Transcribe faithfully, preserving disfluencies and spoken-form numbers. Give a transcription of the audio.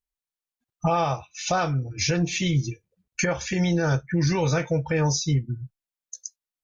Ah! femme, jeune fille, cœur féminin toujours incompréhensible !